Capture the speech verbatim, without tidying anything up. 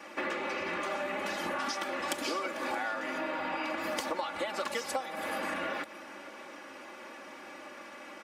Good, Harry. Come on, hands up, get tight.